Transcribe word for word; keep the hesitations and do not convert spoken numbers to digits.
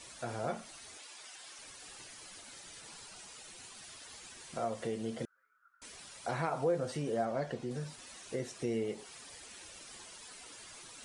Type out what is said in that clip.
Ajá. Ah, ok, Nickel. Ajá, bueno, sí, ahora que piensas, este,